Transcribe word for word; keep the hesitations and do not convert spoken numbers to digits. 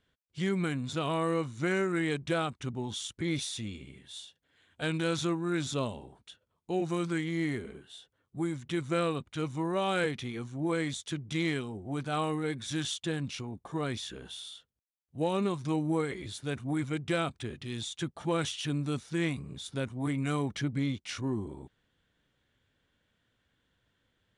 Humans are a very adaptable species, and as a result, over the years, we've developed a variety of ways to deal with our existential crisis. One of the ways that we've adapted is to question the things that we know to be true.